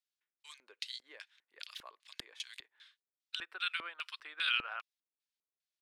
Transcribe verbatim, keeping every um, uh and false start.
under tio i alla fall på en T tjugo. Lite det du var inne på tidigare det här